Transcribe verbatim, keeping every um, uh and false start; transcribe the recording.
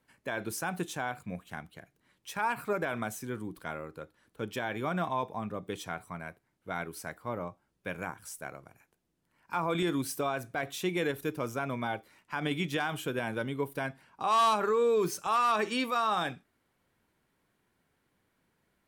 در دو سمت چرخ محکم کرد. چرخ را در مسیر رود قرار داد تا جریان آب آن را بچرخاند و عروسک‌ها را به رقص درآورد. اهالی روستا از بچه گرفته تا زن و مرد همگی جمع شدند و میگفتند آه روس، آه ایوان.